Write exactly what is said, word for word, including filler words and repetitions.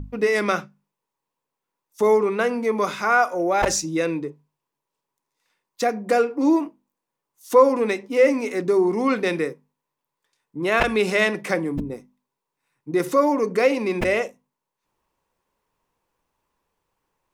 tude e ma fowru nangi mo haa o waasi yande. Caggal ɗum fowru ne ƴeeŋi e dow rulde nde nyaami heen kañum ne. Nde fowru gayni nde